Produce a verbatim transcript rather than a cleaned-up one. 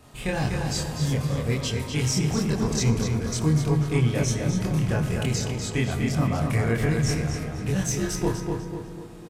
Gerardo's y aproveche el cincuenta por ciento de descuento en la siguiente unidad de quesos de la misma marca de referencia. Gracias por...